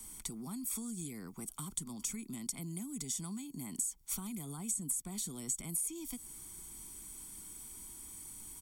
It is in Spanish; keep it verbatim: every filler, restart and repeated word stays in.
to one full year with optimal treatment and no additional maintenance. Find a licensed specialist and see if it...